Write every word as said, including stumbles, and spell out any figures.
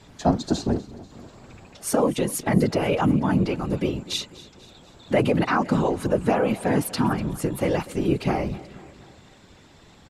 chance to sleep. Soldiers spend a day unwinding on the beach. They're given alcohol for the very first time since they left the U K.